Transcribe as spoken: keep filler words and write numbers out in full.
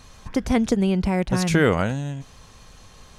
Detention the entire time. That's true. I,